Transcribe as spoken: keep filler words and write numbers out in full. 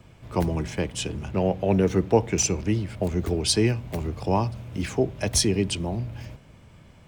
comme on le fait actuellement. On, on ne veut pas que survivre, on veut grossir, on veut croître. Il faut attirer du monde.